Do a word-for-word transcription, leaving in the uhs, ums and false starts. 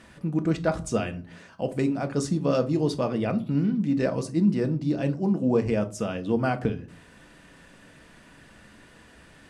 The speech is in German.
gut durchdacht sein. Auch wegen aggressiver Virusvarianten wie der aus Indien, die ein Unruheherd sei, so Merkel.